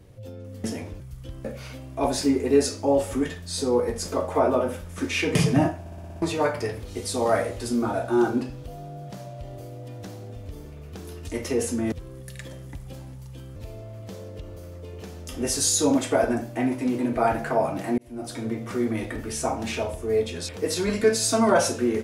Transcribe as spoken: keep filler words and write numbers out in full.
Obviously it is all fruit, so it's got quite a lot of fruit sugars in it. As long as you're active, it's alright, it doesn't matter, and it tastes amazing. This is so much better than anything you're going to buy in a carton, anything that's going to be pre-made, going to be sat on the shelf for ages. It's a really good summer recipe.